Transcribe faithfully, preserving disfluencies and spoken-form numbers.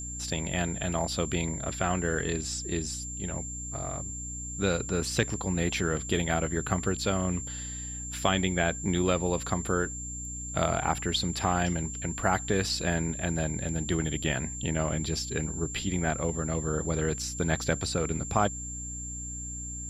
and and also being a founder is is you know uh, the the cyclical nature of getting out of your comfort zone, finding that new level of comfort uh, after some time and, and practice, and and then and then doing it again, you know, and just and repeating that over and over, whether it's the next episode in the pod.